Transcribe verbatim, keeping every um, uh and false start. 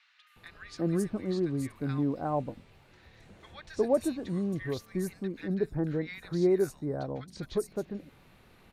and recently released a new album. But what does it mean to a fiercely independent, creative Seattle to put such an